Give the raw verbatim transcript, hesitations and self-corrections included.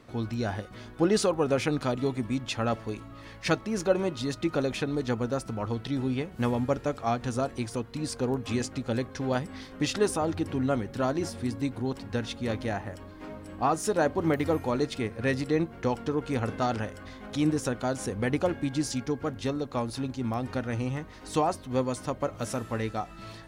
खोल दिया है। पुलिस और प्रदर्शनकारियों के बीच झड़प हुई। छत्तीसगढ़ में जीएसटी कलेक्शन में जबरदस्त बढ़ोतरी हुई है। नवंबर तक आठ हज़ार एक सौ तीस करोड़ जीएसटी कलेक्ट हुआ है। पिछले साल की तुलना में तिरालीस फीसदी ग्रोथ दर्ज किया गया है। आज से रायपुर मेडिकल कॉलेज के रेजिडेंट डॉक्टरों की हड़ताल है। केंद्र सरकार से मेडिकल पीजी सीटों पर जल्द काउंसलिंग की मांग कर रहे हैं। स्वास्थ्य व्यवस्था पर असर पड़ेगा।